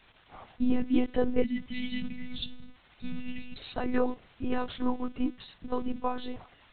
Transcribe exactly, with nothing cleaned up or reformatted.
Hi havia també detritus, salló i altres logotips del dipòsit.